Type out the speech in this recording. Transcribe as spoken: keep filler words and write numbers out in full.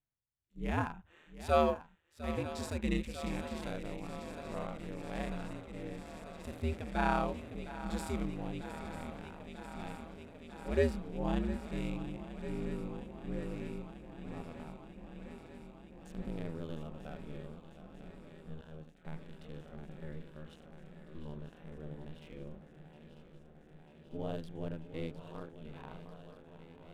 Yeah. yeah. So, so I think just like an interesting exercise I wanted to throw out your way is to think about just even one thing. What is one thing you really love about you? Something I really love about you, and I was attracted to from the very first moment I really met you, was what a big heart you have.